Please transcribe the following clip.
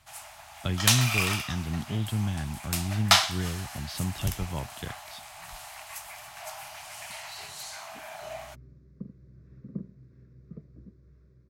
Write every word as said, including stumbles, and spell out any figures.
A young boy and an older man are using a drill on some type of object.